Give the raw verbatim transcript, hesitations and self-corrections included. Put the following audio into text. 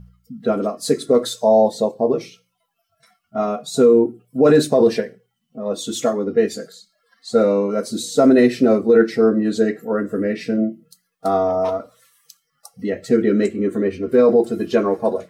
done about six books, all self-published. Uh, so what is publishing? Well, let's just start with the basics. So that's a dissemination of literature, music, or information, uh, the activity of making information available to the general public.